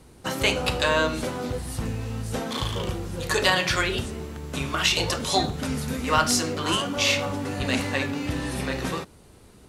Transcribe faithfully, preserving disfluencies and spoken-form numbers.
I think um, you cut down a tree, you mash it into pulp, you add some bleach, you make a paper, you make a book.